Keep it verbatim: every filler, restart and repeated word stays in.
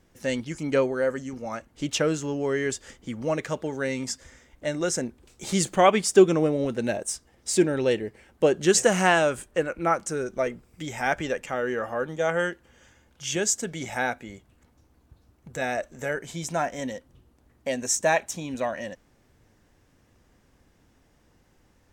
thing. You can go wherever you want. He chose the Warriors. He won a couple rings. And listen, he's probably still going to win one with the Nets sooner or later. But just yeah. to have, and not to like be happy that Kyrie or Harden got hurt, just to be happy that there he's not in it and the stacked teams aren't in it.